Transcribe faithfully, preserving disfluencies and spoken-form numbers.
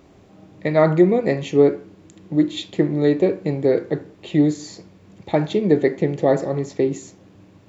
an argument ensued which culminated in the accused punching the victim twice on his face